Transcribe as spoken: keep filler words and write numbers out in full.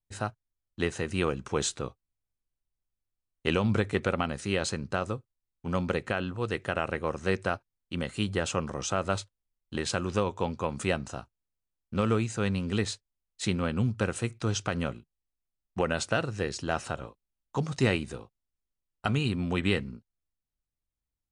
le cedió el puesto. El hombre que permanecía sentado, un hombre calvo de cara regordeta y mejillas sonrosadas, le saludó con confianza. No lo hizo en inglés, sino en un perfecto español. «Buenas tardes, Lázaro. ¿Cómo te ha ido?» «A mí muy bien».